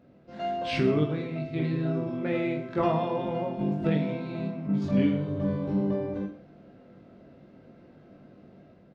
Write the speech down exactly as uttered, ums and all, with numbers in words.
Surely he'll make all things new.